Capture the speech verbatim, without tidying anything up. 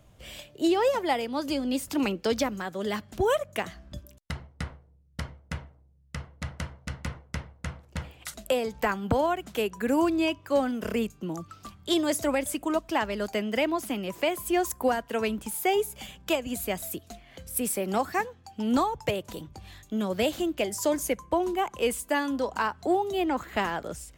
Y hoy hablaremos de un instrumento llamado la puerca. El tambor que gruñe con ritmo. Y nuestro versículo clave lo tendremos en Efesios cuatro veintiséis, que dice así: si se enojan, no pequen, no dejen que el sol se ponga estando aún enojados.